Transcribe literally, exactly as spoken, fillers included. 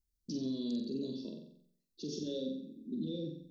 嗯，真的好，就是因为